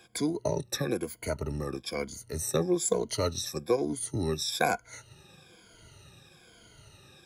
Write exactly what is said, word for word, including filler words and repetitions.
two alternative capital murder charges, and several assault charges for those who were shot